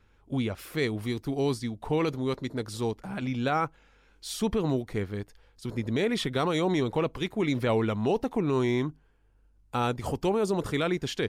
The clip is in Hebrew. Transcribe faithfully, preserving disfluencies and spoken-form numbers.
הוא יפה, הוא וירטואוזי, הוא כל הדמויות מתנגזות, העלילה סופר מורכבת. זאת אומרת, נדמה לי שגם היום עם כל הפריקוולים והעולמות הקולנועיים, הדיכוטומיה הזו מתחילה להתשתש.